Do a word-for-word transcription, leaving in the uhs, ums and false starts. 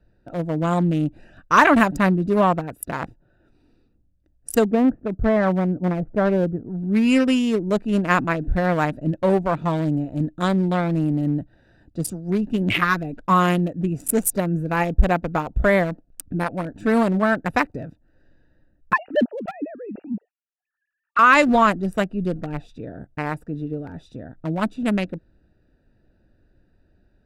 overwhelm me. I don't have time to do all that stuff. So Gangster Prayer, when, when I started really looking at my prayer life and overhauling it and unlearning and just wreaking havoc on these systems that I had put up about prayer that weren't true and weren't effective. I want, just like you did last year, I asked you to do last year, I want you to make a